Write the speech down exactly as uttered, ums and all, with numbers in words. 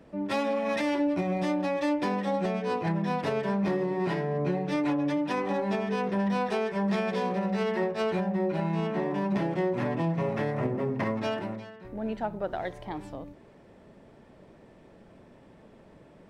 When you talk about the Arts Council,